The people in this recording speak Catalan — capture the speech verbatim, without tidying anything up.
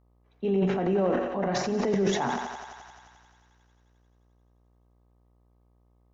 I l'inferior o recinte jussà.